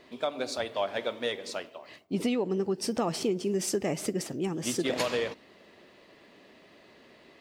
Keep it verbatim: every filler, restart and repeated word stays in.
現今嘅世代係個咩嘅世代？以至於我們能夠知道現今的世代是個什麼樣的世代。以至我哋